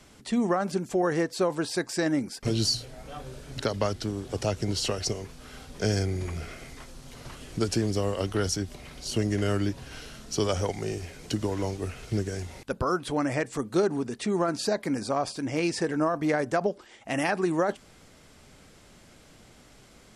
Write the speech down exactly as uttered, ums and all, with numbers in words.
Two runs and four hits over six innings. I just got back to attacking the strike zone, and the teams are aggressive, swinging early, so that helped me to go longer in the game. The Birds went ahead for good with a two-run second as Austin Hayes hit an R B I double and Adley Rutschman